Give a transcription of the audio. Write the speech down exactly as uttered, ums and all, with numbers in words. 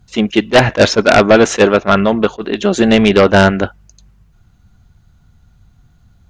که ده درصد اول ثروتمندان به خود اجازه نمیدادند.